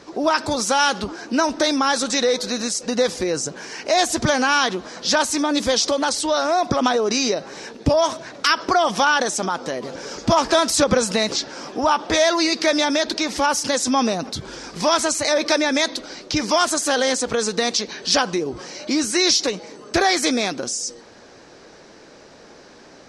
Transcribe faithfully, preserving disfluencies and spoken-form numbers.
O acusado não tem mais o direito de, de defesa. Esse plenário já se manifestou na sua ampla maioria por aprovar essa matéria. Portanto, senhor presidente, o apelo e o encaminhamento que faço nesse momento, vossa, é o encaminhamento que Vossa Excelência, presidente, já deu. Existem três emendas.